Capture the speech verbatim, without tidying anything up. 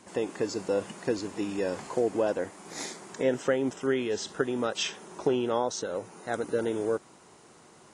I think because of the because of the uh, cold weather. And frame three is pretty much clean also. Haven't done any work.